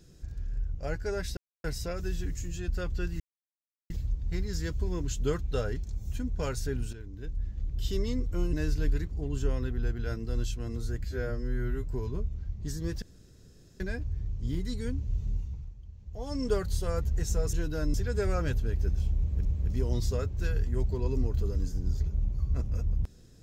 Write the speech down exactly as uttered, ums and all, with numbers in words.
Arkadaşlar sadece üçüncü etapta değil, henüz yapılmamış dört dahil tüm parsel üzerinde kimin ön nezle grip olacağını bile bilen danışmanınız Ekrem Yörükoğlu hizmetine yedi gün on dört saat esas ödenmesiyle devam etmektedir. Bir on saatte yok olalım ortadan izninizle.